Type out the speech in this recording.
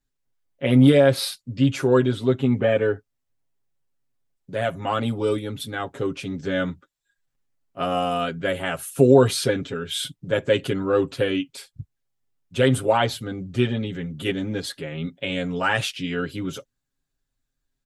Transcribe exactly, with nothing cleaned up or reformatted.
And yes, Detroit is looking better. They have Monty Williams now coaching them. Uh, they have four centers that they can rotate. James Wiseman didn't even get in this game, and last year he was